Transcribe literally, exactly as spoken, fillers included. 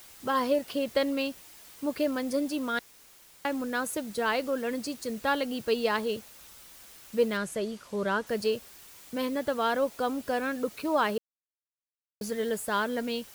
ॿाहिरि खेतनि में मूंखे मंझंदि जी मानी लाइ मुनासिब जाइ ॻोल्हण जी चिंता लॻी पई आहे। बिना सही खोराक जे महिनत वारो कमु करणु ॾुखियो आहे। गुज़िरियल साल में